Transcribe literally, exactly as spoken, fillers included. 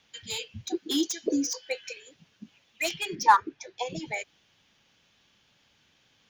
Navigate to each of these quickly. We can jump to anywhere